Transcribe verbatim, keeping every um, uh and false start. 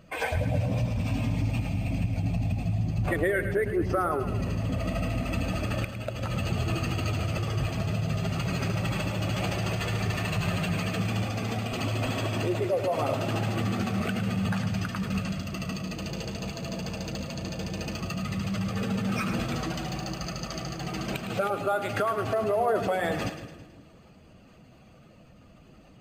I can hear a ticking sound. Sounds like it's coming from the oil pan.